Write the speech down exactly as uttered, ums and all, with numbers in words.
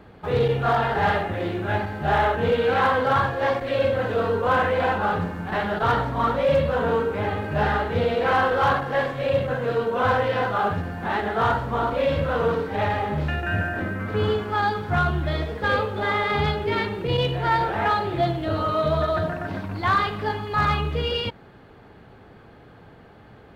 People everywhere, there be a lot less people to worry about, and a lot more people who care. There'll be a lot less people to worry about, and a lot more people who care. People from the Southland and people from the North, like a mighty